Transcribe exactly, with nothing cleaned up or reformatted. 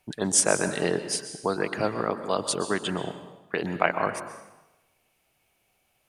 And Seven Is was a cover of Love's original, written by Arthur.